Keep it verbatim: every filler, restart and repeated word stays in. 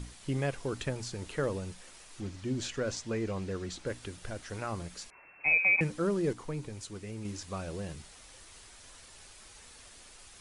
He met Hortense and Carolyn, with due stress laid on their respective patronymics, an early acquaintance with Amy's violin.